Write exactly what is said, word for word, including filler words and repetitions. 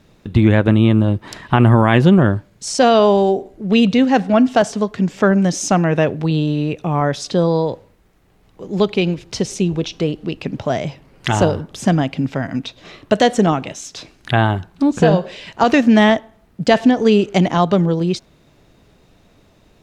Do you have any in the on the horizon, or? So we do have one festival confirmed this summer that we are still looking to see which date we can play. Ah. So semi-confirmed, but that's in August. Ah, okay. So other than that, definitely an album release.